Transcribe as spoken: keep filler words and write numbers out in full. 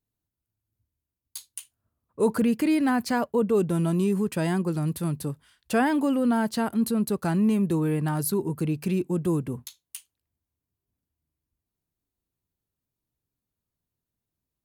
Okirikiri na-acha odo odo nọ n'ihu triangulu ntụntụ. Triangulu na-acha ntụntụ ka nne m dowere n'azụ okirikiri odo odo.